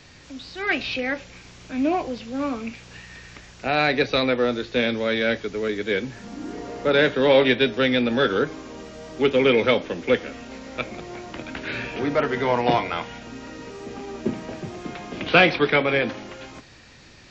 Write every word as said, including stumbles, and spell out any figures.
I'm sorry, Sheriff. I know it was wrong. I guess I'll never understand why you acted the way you did. But after all, you did bring in the murderer, with a little help from Flicker. We better be going along now. Thanks for coming in.